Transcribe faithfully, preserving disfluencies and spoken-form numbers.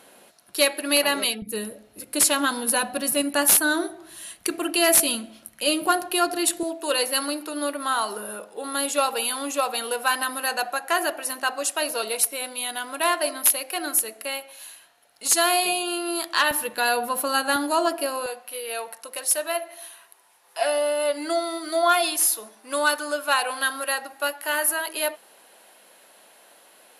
que é primeiramente, que chamamos a apresentação, que porque assim, enquanto que em outras culturas é muito normal uma jovem, um jovem levar a namorada para casa, apresentar para os pais, olha, esta é a minha namorada e não sei o que, não sei o que. Já em África, eu vou falar da Angola, que é o que, é o que tu queres saber, uh, não, não há isso. Não há de levar um namorado para casa e a